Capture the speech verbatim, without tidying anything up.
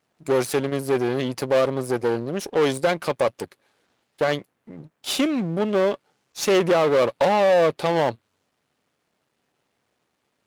Görselimiz zedelenir, itibarımız zedelenirmiş. O yüzden kapattık. Yani kim bunu şey diye algılar? Aa tamam.